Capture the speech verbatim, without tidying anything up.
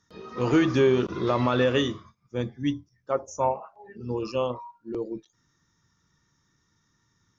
Rue de la Mallerie, vingt-huit, quatre cents Nogent-le-Rotrou